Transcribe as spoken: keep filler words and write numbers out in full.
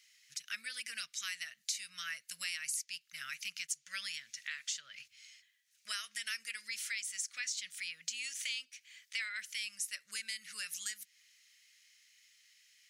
I'm really going to apply that to my the way I speak now. I think it's brilliant, actually. Well, then I'm going to rephrase this question for you. Do you think there are things that women who have lived